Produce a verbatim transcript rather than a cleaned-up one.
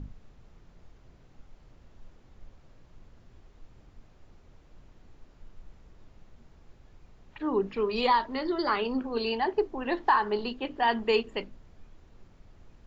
true true, ये आपने जो लाइन बोली ना कि पूरे फैमिली के साथ देख सकते